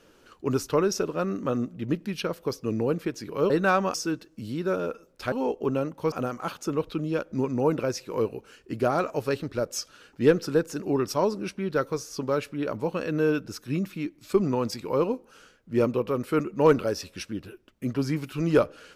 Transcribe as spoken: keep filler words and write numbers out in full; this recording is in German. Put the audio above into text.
Und das Tolle ist daran, man, die Mitgliedschaft kostet nur neunundvierzig Euro. Teilnahme kostet jeder Euro und dann kostet an einem achtzehn-Loch-Turnier nur neununddreißig Euro. Egal auf welchem Platz. Wir haben zuletzt in Odelshausen gespielt, da kostet zum Beispiel am Wochenende das Green Fee fünfundneunzig Euro. Wir haben dort dann für neununddreißig gespielt, inklusive Turnier.